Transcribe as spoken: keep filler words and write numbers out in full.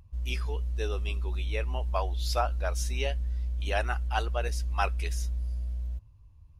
hijo de Domingo Guillermo Bauzá García y Ana Álvarez Márquez.